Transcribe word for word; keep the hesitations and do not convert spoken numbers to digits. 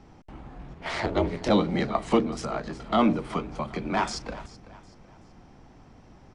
Don't be telling me about foot massages. I'm the foot fucking master.